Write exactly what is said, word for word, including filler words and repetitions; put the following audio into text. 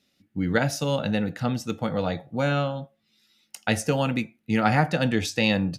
we wrestle, and then it comes to the point where like, well, I still want to be, you know, I have to understand